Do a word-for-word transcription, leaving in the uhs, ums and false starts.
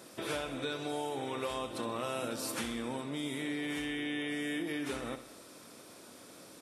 خد مولا تو هستی امیدم.